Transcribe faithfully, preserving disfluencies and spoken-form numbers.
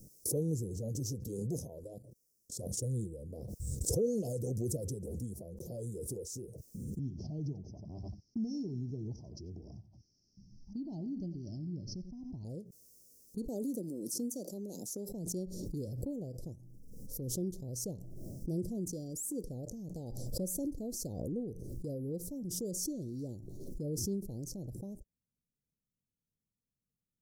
风水上就是顶不好的。像生意人吧，从来都不在这种地方开业做事，一开就垮，没有一个有好结果。李宝莉的脸有些发白，李宝莉的母亲在他们俩说话间也过来看，俯身朝下，能看见四条大道和三条小路，有如放射线一样由新房下的花